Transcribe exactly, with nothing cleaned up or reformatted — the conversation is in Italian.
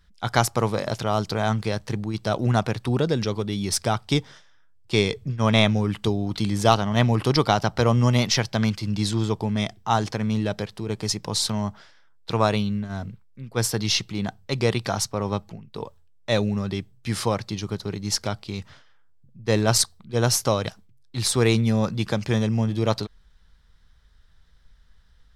A Kasparov tra l'altro è anche attribuita un'apertura del gioco degli scacchi, che non è molto utilizzata, non è molto giocata, però non è certamente in disuso come altre mille aperture che si possono trovare in, in questa disciplina. E Garry Kasparov appunto è uno dei più forti giocatori di scacchi della, della storia. Il suo regno di campione del mondo è durato